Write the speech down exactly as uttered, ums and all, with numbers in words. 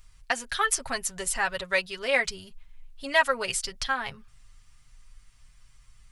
As a consequence of this habit of regularity, he never wasted time.